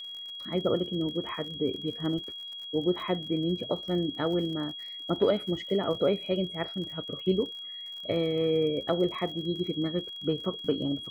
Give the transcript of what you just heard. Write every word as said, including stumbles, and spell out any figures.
عايزة أقول لِك إن وجود حد بيفهمِك، وجود حد إن أنتِ أصلًا أول ما ما تُقعي في مشكلة أو تُقعي في حاجة أنتِ عارفة أنتِ هتروحي له، آآ أول حد بييجي في دماغِك بيفك يعني